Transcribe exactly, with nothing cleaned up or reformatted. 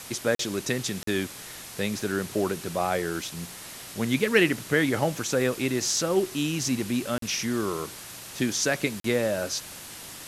special attention to things that are important to buyers. And when you get ready to prepare your home for sale, it is so easy to be unsure, to second guess